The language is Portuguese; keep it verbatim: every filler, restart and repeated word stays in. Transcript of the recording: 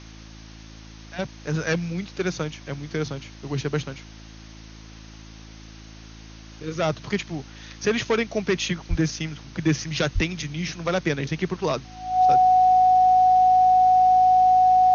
É, é muito interessante, é muito interessante. Eu gostei bastante. Exato, porque tipo, se eles forem competir com The Sims, com o que The Sims já tem de nicho, não vale a pena, a gente tem que ir pro outro lado, sabe?